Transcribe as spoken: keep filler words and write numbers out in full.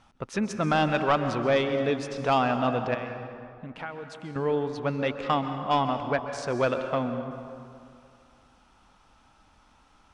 But since the man that runs away lives to die another day, and cowards' funerals when they come are not wept so well at home,